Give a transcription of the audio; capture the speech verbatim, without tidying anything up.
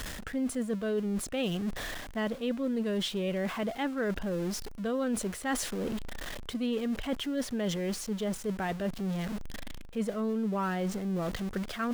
prince's abode in Spain, that able negotiator had ever opposed, though unsuccessfully, to the impetuous measures suggested by Buckingham, his own wise and well-tempered counsellor.